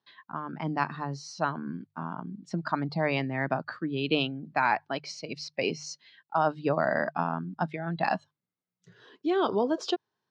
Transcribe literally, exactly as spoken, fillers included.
Um, and that has some um, some commentary in there about creating that like safe space of your um, of your own death. Yeah, well, let's jump